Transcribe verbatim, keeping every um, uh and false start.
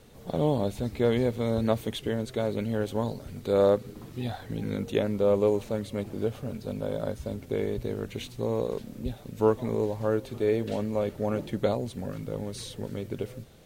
I don't know. I think uh, we have uh, enough experienced guys in here as well, and uh, yeah, I mean, at the end, uh, little things make the difference, and I, I think they, they were just uh, yeah working a little harder today, won like one or two battles more, and that was what made the difference.